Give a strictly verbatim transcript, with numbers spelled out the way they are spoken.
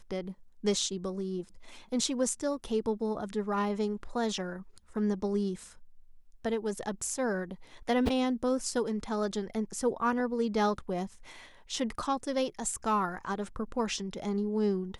affected. This she believed, and she was still capable of deriving pleasure from the belief. But it was absurd that a man both so intelligent and so honorably dealt with should cultivate a scar out of proportion to any wound.